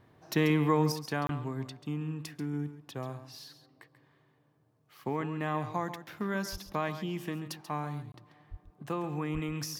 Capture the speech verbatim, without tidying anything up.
Day rolls downward into dusk, for now hard pressed by eventide, the waning